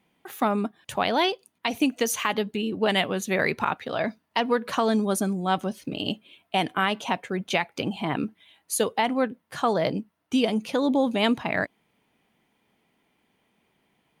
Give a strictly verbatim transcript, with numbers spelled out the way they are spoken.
from Twilight. I think this had to be when it was very popular. Edward Cullen was in love with me, and I kept rejecting him. So Edward Cullen, the unkillable vampire,